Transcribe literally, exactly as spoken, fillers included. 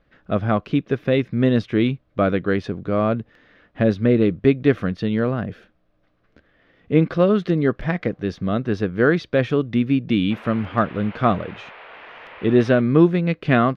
of how Keep the Faith ministry, by the grace of God, has made a big difference in your life. Enclosed in your packet this month is a very special D V D from Heartland College. It is a moving account